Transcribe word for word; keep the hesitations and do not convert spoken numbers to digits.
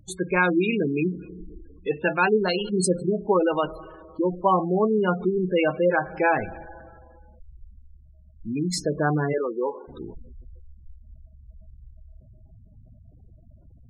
käy ilmi, että välillä ihmiset rukoilevat jopa monia tunteja peräkkäin. Mistä tämä ero johtuu?